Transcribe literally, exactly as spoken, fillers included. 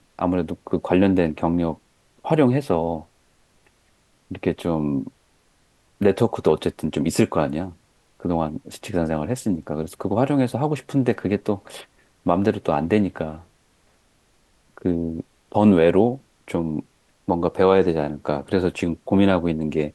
아무래도 그 관련된 경력 활용해서 이렇게 좀 네트워크도 어쨌든 좀 있을 거 아니야. 그동안 직장 생활 했으니까. 그래서 그거 활용해서 하고 싶은데 그게 또 마음대로 또 안 되니까 그 번외로 좀 뭔가 배워야 되지 않을까. 그래서 지금 고민하고 있는 게